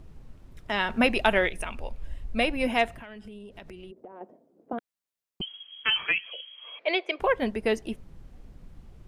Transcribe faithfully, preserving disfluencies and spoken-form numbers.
Uh, maybe other example. Maybe you have currently a belief that, and it's important because if